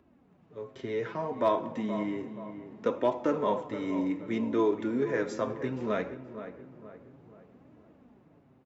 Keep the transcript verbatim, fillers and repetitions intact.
Okay, how about the the bottom of the window? Do you have something like